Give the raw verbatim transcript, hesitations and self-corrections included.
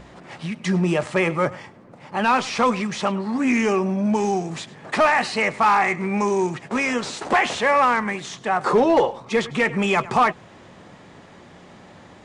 You do me a favor, and I'll show you some real moves. Classified moves. Real special army stuff. Cool. Just get me a part...